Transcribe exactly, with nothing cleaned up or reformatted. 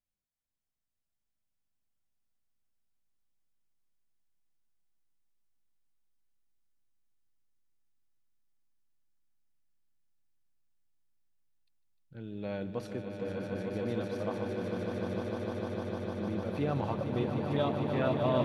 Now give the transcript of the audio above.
ال- الباسكت آه، جميلة بصراحة. بيبقى فيها مهارات، بيبقى فيها فيها اه